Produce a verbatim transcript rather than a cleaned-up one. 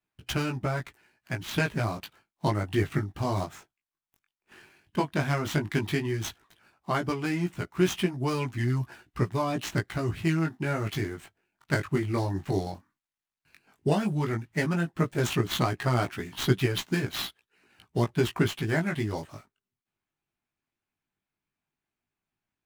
turn back and set out on a different path. Doctor Harrison continues, I believe the Christian worldview provides the coherent narrative that we long for. Why would an eminent professor of psychiatry suggest this? What does Christianity offer?